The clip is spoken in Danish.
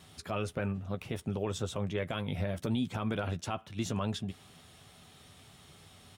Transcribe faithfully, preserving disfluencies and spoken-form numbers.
skraldespand. Hold kæft, en lortesæson, de er i gang i her. Efter ni kampe, der har de tabt lige så mange som de